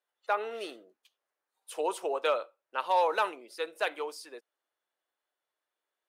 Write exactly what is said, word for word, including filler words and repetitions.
当你挫挫的，然后让女生占优势的，